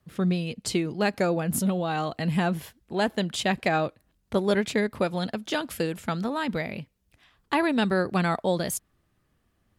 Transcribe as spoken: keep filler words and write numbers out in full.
for me to let go once in a while and have let them check out the literature equivalent of junk food from the library. I remember when our oldest,